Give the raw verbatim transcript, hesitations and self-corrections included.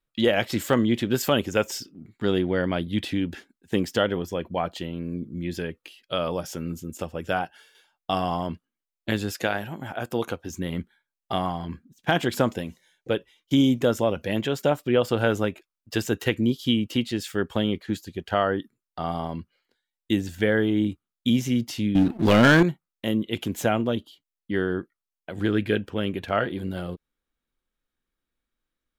Yeah, actually from YouTube. This is funny because that's really where my YouTube thing started, was like watching music uh, lessons and stuff like that. Um, there's this guy, I don't I have to look up his name. Um, it's Patrick something, but he does a lot of banjo stuff, but he also has like just a technique he teaches for playing acoustic guitar um, is very easy to learn, and it can sound like you're really good playing guitar, even though